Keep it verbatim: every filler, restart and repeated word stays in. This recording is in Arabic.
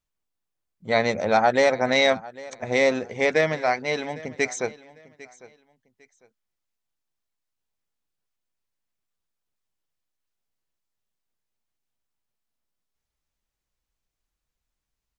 يعني العقلية الغنية هي ال- هي دايما العقلية اللي ممكن تكسب.